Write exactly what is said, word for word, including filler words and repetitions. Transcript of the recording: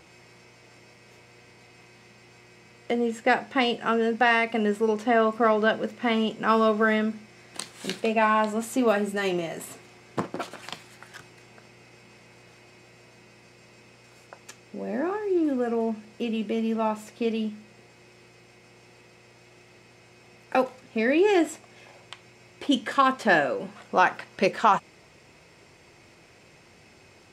And he's got paint on the back and his little tail curled up with paint and all over him. And big eyes. Let's see what his name is. Where are you, little itty bitty lost kitty? Oh, here he is. Picato, like Picasso.